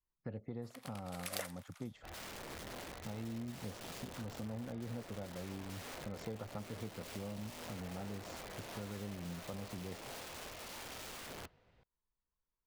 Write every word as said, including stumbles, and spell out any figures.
¿Te refieres a, bueno, Machu Picchu? Ahí es, sí, más o menos ahí es natural, ahí bueno, sí hay bastante vegetación, animales, se puede ver el fauna silvestre.